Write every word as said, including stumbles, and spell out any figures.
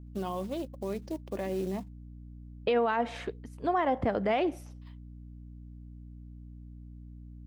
nove, oito, por aí, né? Eu acho. Não era até o dez?